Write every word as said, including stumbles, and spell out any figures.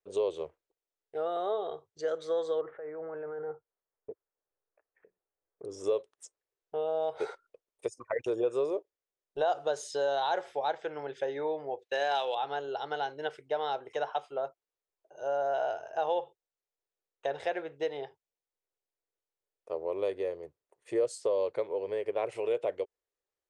زازا. اه، زياد زازا والفيوم واللي منها. بالظبط. اه. تسمع حاجات لزياد زازا؟ لا بس آه، عارف وعارف انه من الفيوم وبتاع، وعمل عمل عندنا في الجامعة قبل كده حفلة. آه، اهو كان خارب الدنيا. طب والله جامد. في يا اسطى كام اغنيه كده، عارف الاغنيه بتاع الجو...